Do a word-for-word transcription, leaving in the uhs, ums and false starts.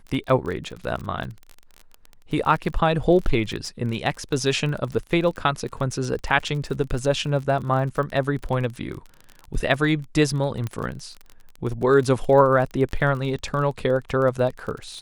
the outrage of that mine. He occupied whole pages in the exposition of the fatal consequences attaching to the possession of that mine from every point of view, with every dismal inference, with words of horror at the apparently eternal character of that curse.